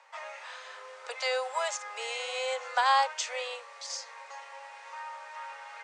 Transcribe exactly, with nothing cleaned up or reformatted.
but they're with me in my dreams.